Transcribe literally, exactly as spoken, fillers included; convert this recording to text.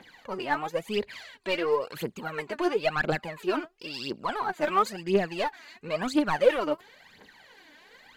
podríamos decir, pero efectivamente puede llamar la atención y, bueno, hacernos el día a día menos llevadero, doctor.